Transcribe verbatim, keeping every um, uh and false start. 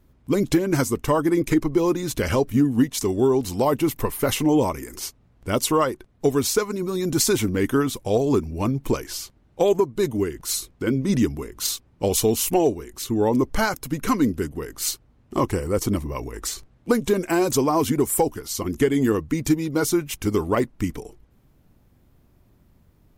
LinkedIn has the targeting capabilities to help you reach the world's largest professional audience. That's right. Over seventy million decision makers all in one place. All the big wigs and medium wigs. Also small wigs who are on the path to becoming big wigs. Okay, that's enough about wigs. LinkedIn Ads allows you to focus on getting your B two B message to the right people.